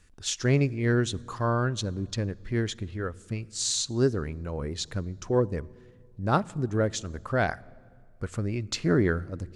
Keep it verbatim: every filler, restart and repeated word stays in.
The straining ears of Carnes and Lieutenant Pierce could hear a faint slithering noise coming toward them, not from the direction of the crack, but from the interior of the